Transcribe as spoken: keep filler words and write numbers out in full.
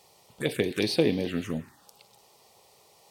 Perfeito, é isso aí mesmo, João.